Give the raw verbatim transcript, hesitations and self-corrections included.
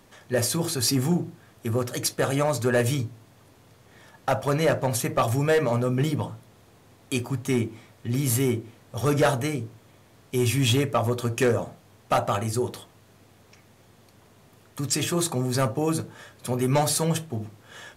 La source, c'est vous et votre expérience de la vie. Apprenez à penser par vous-même en homme libre. Écoutez, lisez, regardez et jugez par votre cœur, pas par les autres. Toutes ces choses qu'on vous impose sont des mensonges pour,